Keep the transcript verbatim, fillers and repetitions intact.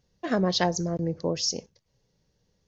همش از من میپرسین؟